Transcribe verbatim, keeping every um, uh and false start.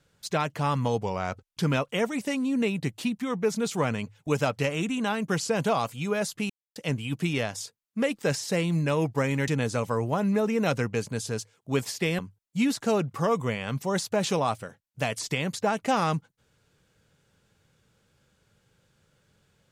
dot com mobile app to mail everything you need to keep your business running with up to eighty-nine percent off U S P S and U P S. Make the same no-brainer as over one million other businesses with Stamp. Use code PROGRAM for a special offer. That's Stamps dot com.